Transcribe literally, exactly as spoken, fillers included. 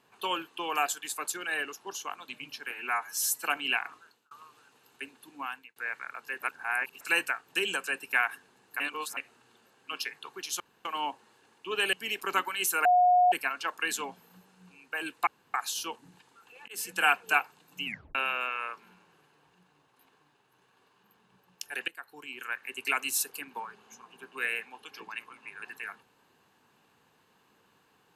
tolto la soddisfazione lo scorso anno di vincere la Stramilano. ventuno anni per l'atleta, l'atleta dell'Atletica Nocento. Qui ci sono due delle pili protagoniste della che hanno già preso un bel passo e si tratta di uh, Rebecca Corir e di Gladys Kemboy. Sono tutte e due molto giovani, come vedete